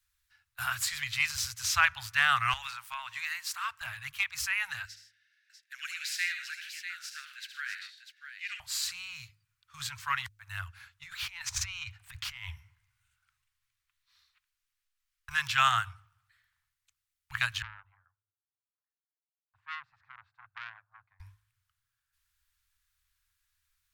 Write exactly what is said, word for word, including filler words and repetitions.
uh, excuse me, Jesus' disciples down and all of us that followed. You can't stop that. They can't be saying this. And what he was saying was, I can't stop this praise. You don't see who's in front of you right now. You can't see the king. And then John. We got John here. The Pharisees kind of stood back looking.